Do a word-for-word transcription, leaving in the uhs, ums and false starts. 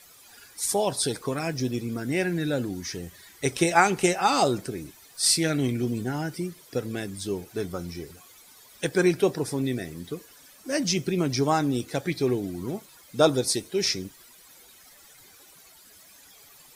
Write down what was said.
forza e il coraggio di rimanere nella luce e che anche altri siano illuminati per mezzo del Vangelo. E per il tuo approfondimento, leggi prima Giovanni capitolo uno, dal versetto cinque.